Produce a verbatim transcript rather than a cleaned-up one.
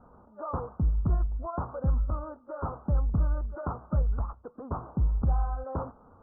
Go, this one for them hood girls, them good girls, straight lock the beat.